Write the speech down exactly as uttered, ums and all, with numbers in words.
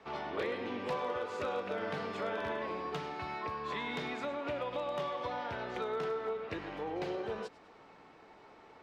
waiting for a southern train. She's a little more wiser, a bit more than